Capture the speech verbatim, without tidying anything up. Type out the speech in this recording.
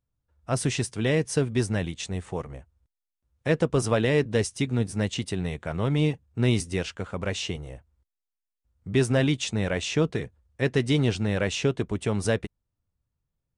осуществляется в безналичной форме. Это позволяет достигнуть значительной экономии на издержках обращения. Безналичные расчеты – это денежные расчеты путем записи